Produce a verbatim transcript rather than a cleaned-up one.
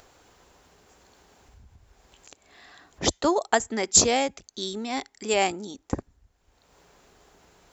что означает имя леонид